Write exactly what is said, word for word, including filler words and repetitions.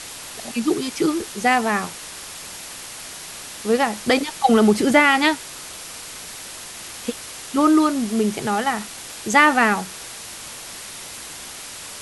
Ví dụ như chữ ra vào, với cả đây nhá, cùng là một chữ ra nhá, thì luôn luôn mình sẽ nói là ra vào.